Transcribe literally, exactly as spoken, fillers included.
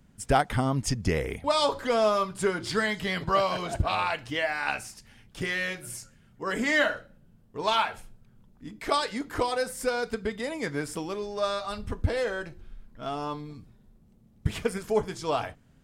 dot com today. Welcome to Drinking Bros Podcast, kids. We're here. We're live. You caught you caught us uh, at the beginning of this a little uh, unprepared um, because it's fourth of July.